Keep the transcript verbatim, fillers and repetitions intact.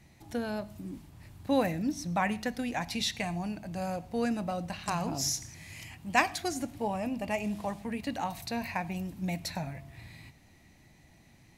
The poems, Barita Tui Achish Kemon, the poem about the house, oh. that was the poem that I incorporated after having met her.